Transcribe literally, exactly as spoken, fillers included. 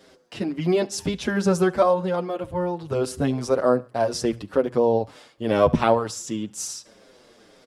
convenience features, as they're called in the automotive world, those things that aren't as safety critical, you know, power seats,